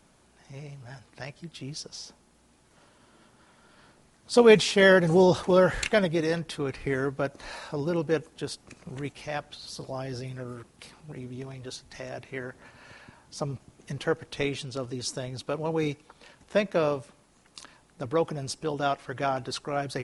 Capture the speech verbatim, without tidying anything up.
Amen. Thank you, Jesus. So we had shared, and we'll, we're going to get into it here, but a little bit just recapitalizing or reviewing just a tad here, some interpretations of these things. But when we think of the broken and spilled out for God describes a